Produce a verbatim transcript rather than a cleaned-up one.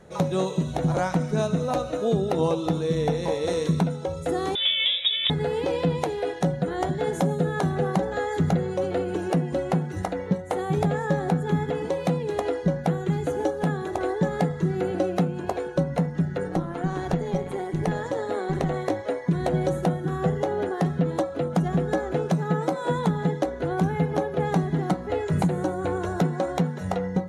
Nduk ra gelem oleh